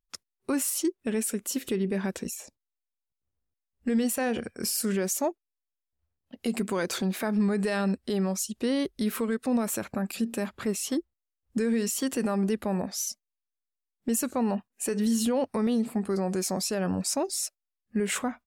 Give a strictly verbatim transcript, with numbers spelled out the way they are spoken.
aussi restrictives que libératrices. Le message sous-jacent est que pour être une femme moderne et émancipée, il faut répondre à certains critères précis de réussite et d'indépendance. Mais cependant, cette vision omet une composante essentielle à mon sens, le choix.